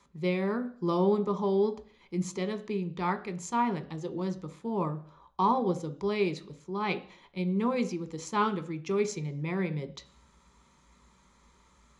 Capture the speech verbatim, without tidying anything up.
There, lo and behold, instead of being dark and silent as it was before, all was ablaze with light and noisy with the sound of rejoicing and merriment.